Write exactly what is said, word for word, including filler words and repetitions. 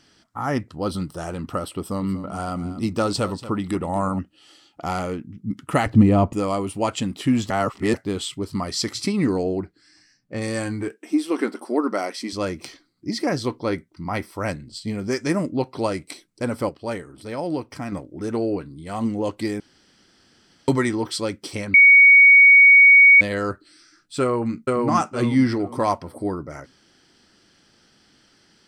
I wasn't that impressed with him. Um, he does have a pretty good arm. Uh, cracked me up, though. I was watching Tuesday this with my sixteen-year-old, and he's looking at the quarterbacks. He's like, these guys look like my friends. You know, they, they don't look like N F L players. They all look kind of little and young looking. Nobody looks like Cam there. So, so not a usual crop of quarterback.